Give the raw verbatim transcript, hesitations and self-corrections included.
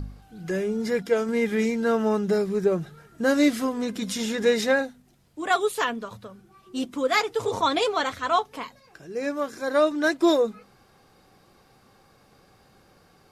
در اینجا کمی رینا مانده بودم. نمیفهمی که چی شده شه؟ او را غصه انداختم. این پدر تو خو خانه ما را خراب کرد. کله ما خراب نکن.